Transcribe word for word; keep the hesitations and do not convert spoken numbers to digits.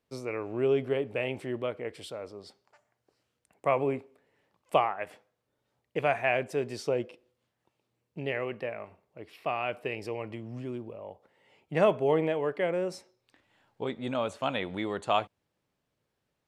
that are really great bang for your buck exercises. Probably five. If I had to just like narrow it down, like five things I want to do really well. You know how boring that workout is? Well, you know, it's funny. We were talking